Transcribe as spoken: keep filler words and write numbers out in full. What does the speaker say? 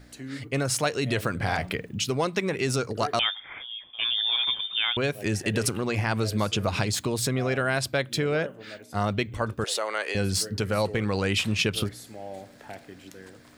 in a slightly different package. The one thing that is a lot with is it doesn't really have as much of a high school simulator aspect to it. Uh, a big part of Persona is developing relationships with small package there.